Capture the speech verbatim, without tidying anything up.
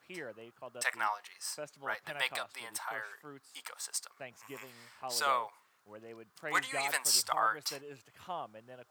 here. They called that technologies, the Festival right, of Pentecost, that make up the entire fruits, ecosystem. Thanngiving holiday, so, where they would praise God for the start? harvest that is to come. And then, of